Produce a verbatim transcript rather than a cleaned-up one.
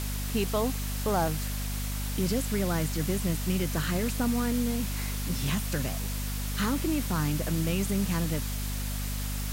People love. You just realized your business needed to hire someone yesterday. How can you find amazing candidates